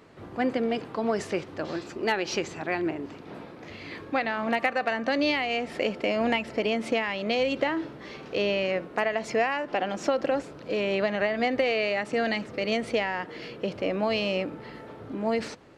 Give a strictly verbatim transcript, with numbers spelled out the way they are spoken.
Cuéntenme cómo es esto, es una belleza realmente. Bueno, Una carta para Antonia es este, una experiencia inédita eh, para la ciudad, para nosotros. Eh, y bueno, realmente ha sido una experiencia este, muy, muy